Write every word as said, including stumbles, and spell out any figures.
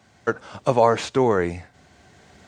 of our story.